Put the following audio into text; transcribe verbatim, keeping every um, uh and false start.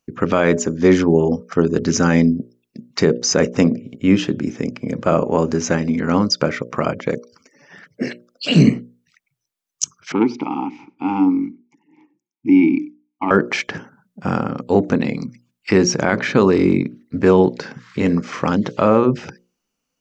it provides a visual for the design tips I think you should be thinking about while designing your own special project. First off, um, the arched uh, opening is actually built in front of